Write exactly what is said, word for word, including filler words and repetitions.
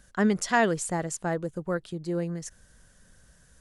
I'm entirely satisfied with the work you're doing, Miss